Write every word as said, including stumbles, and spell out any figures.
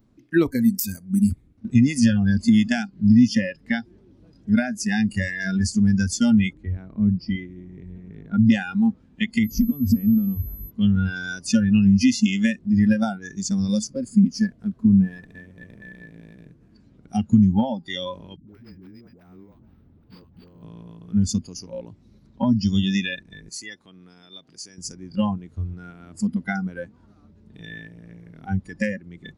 localizzabili. Iniziano le attività di ricerca grazie anche alle strumentazioni che oggi abbiamo e che ci consentono con azioni non incisive di rilevare, diciamo, dalla superficie alcune, eh, alcuni vuoti o di metallo nel sottosuolo. Oggi, voglio dire, eh, sia con la presenza di droni, con uh, fotocamere eh, anche termiche,